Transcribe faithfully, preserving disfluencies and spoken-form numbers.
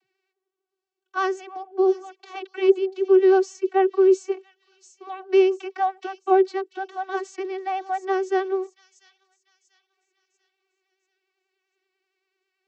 আজি মোক বহুত ঠাইত ক্ৰেডিট দিবলৈ অস্বীকাৰ কৰিছে। মোৰ বেংক একাউণ্টত পৰ্যাপ্ত ধন আছে নে নাই মই নাজানো।